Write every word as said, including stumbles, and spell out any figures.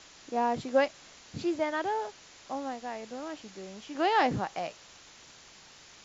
Yeah, she going she's another oh my god I don't know what she doing she going out with her ex